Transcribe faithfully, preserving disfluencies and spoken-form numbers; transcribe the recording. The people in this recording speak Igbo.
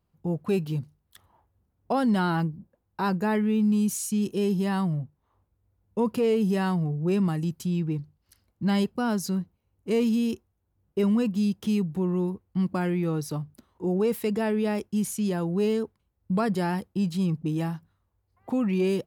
o kweghị. Ọ na-agagharị n'isi ehi ahụ, oke ehi ahụ wee malite iwe. N'ikpeazụ, ehi enweghị ike iburu mkparị ọzọ. O wee fegharịa isi ya wee gbajaa iji mkpi ya kụrie